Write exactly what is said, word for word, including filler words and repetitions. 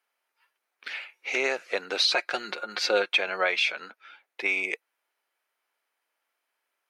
Here in the second and third generation, the